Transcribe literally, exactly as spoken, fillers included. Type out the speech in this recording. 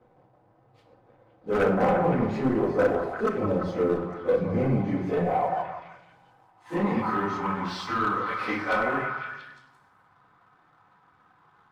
There are not only materials that will quicken and stir, but many do thin out. Thinning occurs when you stir a cake batter